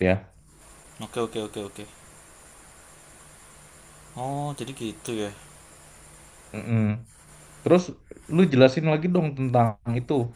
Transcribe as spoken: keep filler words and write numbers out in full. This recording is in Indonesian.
ya. Oke oke oke oke. Oh jadi gitu ya. Mm-mm. Terus lu jelasin lagi dong tentang itu